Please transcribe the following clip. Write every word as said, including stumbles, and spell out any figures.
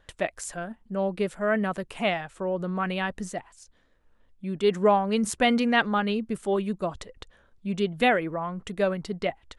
to vex her, nor give her another care for all the money I possess. You did wrong in spending that money before you got it. You did very wrong to go into debt.